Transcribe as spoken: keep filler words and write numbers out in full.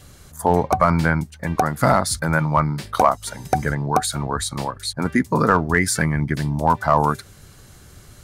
full, abundant, and growing fast, and then one collapsing and getting worse and worse and worse. And the people that are racing and giving more power to